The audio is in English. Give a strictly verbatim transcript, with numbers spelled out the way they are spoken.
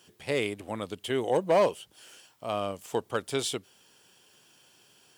paid, one of the two, or both, uh, for participation.